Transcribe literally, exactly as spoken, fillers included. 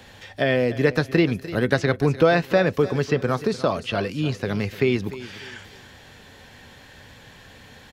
Eh, diretta streaming radio classica punto effe emme, poi come sempre i nostri social, Instagram e Facebook.